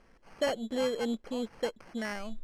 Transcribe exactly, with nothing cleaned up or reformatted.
Set blue in pool six now.